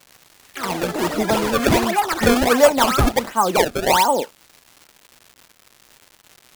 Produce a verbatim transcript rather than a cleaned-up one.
คือวันนี้มันเป็นเรื่องนำเป็นข่าวใหญ่ไปแล้ว